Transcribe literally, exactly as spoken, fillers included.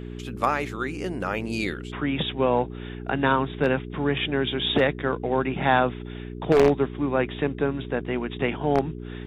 advisory in nine years. Priests will announce that if parishioners are sick or already have cold or flu-like symptoms, that they would stay home